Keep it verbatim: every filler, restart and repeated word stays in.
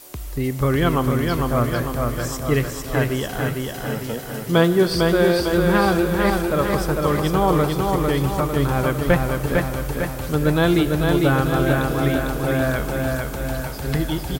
Det är i början av början av skräckkarriär. Men just, Men just den här, efter att ha sett originalet, så tycker jag inte att den här är bättre. Men den är lite modernare och lite